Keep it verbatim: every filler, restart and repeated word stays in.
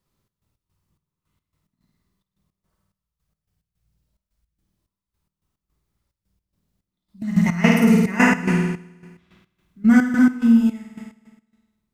Ma dai, così tardi? Mamma mia!